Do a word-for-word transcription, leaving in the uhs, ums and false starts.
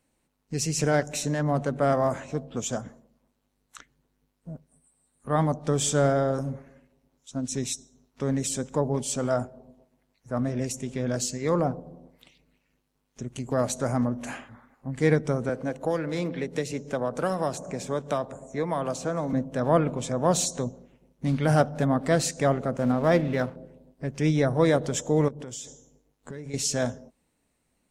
ja siis rääkisin emadepäeva jutluse. Raamatus, see on siis tunnistused kogudusele, mida meil eesti keeles ei ole, trükikojast vähemalt, on kirjutatud, et need kolm inglit esitavad rahvast, kes võtab Jumala sõnumite valguse vastu ning läheb tema käskjalgadena välja, et viia hoiatuskuulutus kõigisse